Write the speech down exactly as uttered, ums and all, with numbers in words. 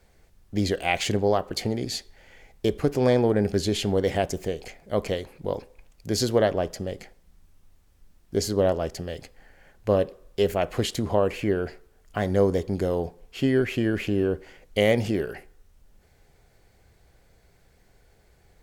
these are actionable opportunities, it put the landlord in a position where they had to think, okay, well, this is what I'd like to make. This is what I'd like to make. But if I push too hard here, I know they can go here, here, here, and here.